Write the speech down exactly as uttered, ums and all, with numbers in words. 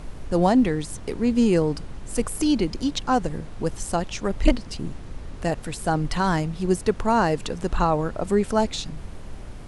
The wonders it revealed succeeded each other with such rapidity that for some time he was deprived of the power of reflection.